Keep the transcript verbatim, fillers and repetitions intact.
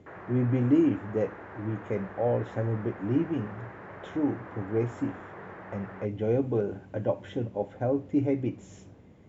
We believe that we can all celebrate living through progressive and enjoyable adoption of healthy habits